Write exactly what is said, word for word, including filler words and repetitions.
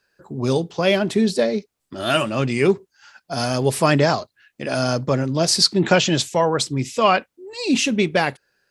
will play on Tuesday? I don't know. Do you? Uh, we'll find out. Uh, but unless his concussion is far worse than we thought, he should be back.